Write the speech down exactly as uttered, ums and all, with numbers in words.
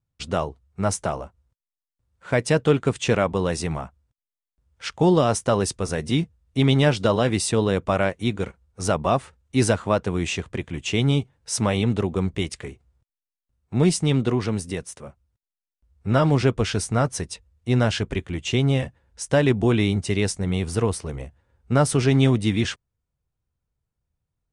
ждал, настало. Хотя только вчера была зима. Школа осталась позади, и меня ждала веселая пора игр, забав и захватывающих приключений с моим другом Петькой. Мы с ним дружим с детства. Нам уже по шестнадцать, и наши приключения стали более интересными и взрослыми. Нас уже не удивишь